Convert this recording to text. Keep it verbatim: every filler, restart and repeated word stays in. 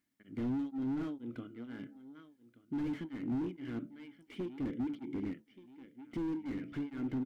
เดี๋ยวเรามาเล่ากันก่อนว่าในขณะนี้นะครับที่เกิดวิกฤตเนี่ยจีนเนี่ยพยายามทำ